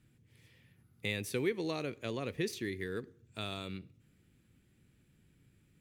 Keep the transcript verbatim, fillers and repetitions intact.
And so we have a lot of a lot of history here. Um,